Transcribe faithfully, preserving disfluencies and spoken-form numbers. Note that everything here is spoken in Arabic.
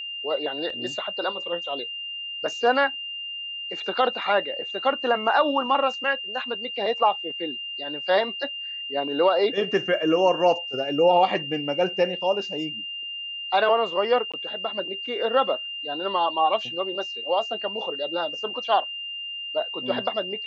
ويعني لسه حتى الان ما اتفرجتش عليهم. بس انا افتكرت حاجه، افتكرت لما اول مره سمعت ان احمد مكي هيطلع في فيلم، يعني فاهم يعني اللي هو ايه انت اللي هو الربط ده اللي هو واحد من مجال تاني خالص هيجي. انا وانا صغير كنت احب احمد مكي الرابر، يعني انا ما اعرفش ان هو بيمثل، هو اصلا كان مخرج قبلها بس انا ما كنتش اعرف، كنت بحب احمد مكي